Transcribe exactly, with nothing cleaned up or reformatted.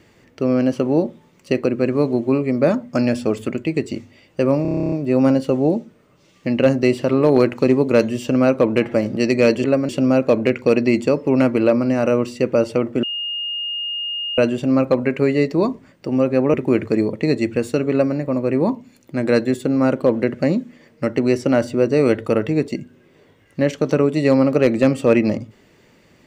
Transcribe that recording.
तुम मैंने सब चेक कर गूगल किंबा अन्य सोर्स रु ठीक अच्छे। एवं जो मैंने सब एंट्रांस दे सार वेट कर ग्रेजुएशन मार्क अपडेट पाई जदि ग्रेजुएशन मार्क अपडेट कर देच पुराना पिला माने आर वर्षिया पास आउट पिला ग्रेजुएशन मार्क अपडेट हो जाए तुम केवल वेट कर ठीक अच्छे। फ्रेशर पिला माने कौन कर ग्रेजुएशन मार्क अपडेट पाई नोटिफिकेशन आसवा जाए वेट कर ठीक अच्छे। नेक्स्ट कथा रोचे जो मनकर एग्जाम सरी ना